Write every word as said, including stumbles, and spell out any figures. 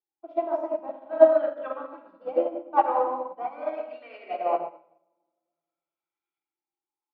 Och känna sig behövd, och man fick hjälpa dem och vägleda dem.